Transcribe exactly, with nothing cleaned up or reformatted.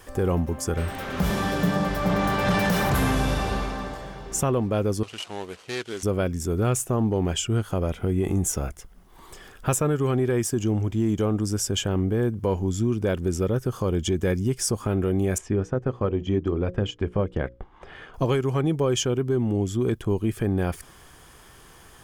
احترام بگذارن. سلام، بعد از ظهر شما بخیر. رضا ولیزاده هستم با مشروع خبرهای این ساعت. حسن روحانی رئیس جمهوری ایران روز سه‌شنبه با حضور در وزارت خارجه در یک سخنرانی از سیاست خارجی دولتش دفاع کرد. آقای روحانی با اشاره به موضوع توقیف نفت